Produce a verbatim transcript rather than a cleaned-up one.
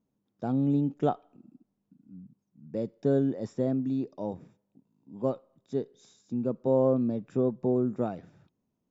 Tanglin Club Bethel Assembly of God Church Singapore Metropole Drive